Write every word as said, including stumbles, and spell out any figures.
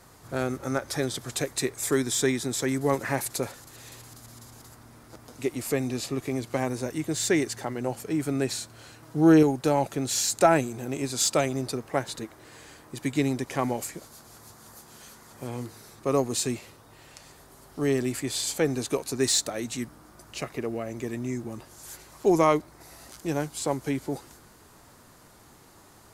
and, and that tends to protect it through the season, so you won't have to get your fenders looking as bad as that. You can see it's coming off. Even this real darkened stain, and it is a stain into the plastic, is beginning to come off. Um, but obviously, really, if your fender's got to this stage, you'd chuck it away and get a new one. Although, you know, some people